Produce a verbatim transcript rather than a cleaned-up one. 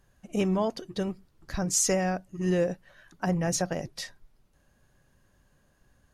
est morte d'un cancer le à Nazareth.